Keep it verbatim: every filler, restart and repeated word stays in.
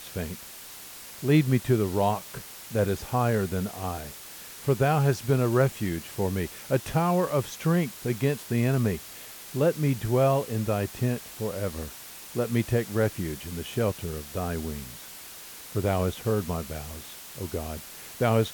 faint. Lead me to the rock that is higher than I, for thou hast been a refuge for me, a tower of strength against the enemy. Let me dwell in thy tent forever. Let me take refuge in the shelter of thy wings. For thou hast heard my vows, O God. Thou hast